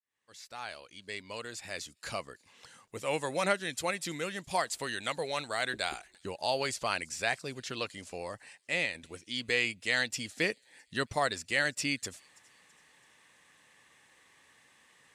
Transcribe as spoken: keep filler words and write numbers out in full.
For style, eBay Motors has you covered. With over one hundred twenty-two million parts for your number one ride or die, you'll always find exactly what you're looking for. And with eBay Guarantee Fit, your part is guaranteed to